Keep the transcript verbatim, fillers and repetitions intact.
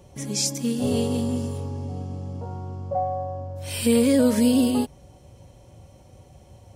Existir, eu vi.